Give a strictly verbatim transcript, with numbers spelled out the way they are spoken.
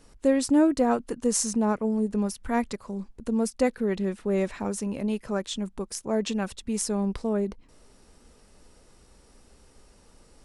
There is no doubt that this is not only the most practical, but the most decorative way of housing any collection of books large enough to be so employed.